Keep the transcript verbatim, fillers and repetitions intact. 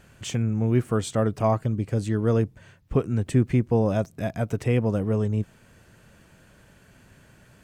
when we first started talking, because you're really putting the two people at at the table that really need.